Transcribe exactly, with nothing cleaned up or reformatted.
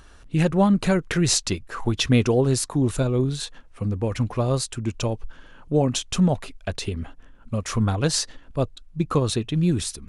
He had one characteristic which made all his schoolfellows, from the bottom class to the top, want to mock at him, not from malice, but because it amused them.